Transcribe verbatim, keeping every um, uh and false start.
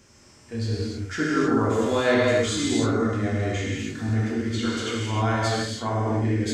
as a trigger or a flag for seawater contamination. The conductivity starts to rise, probably getting a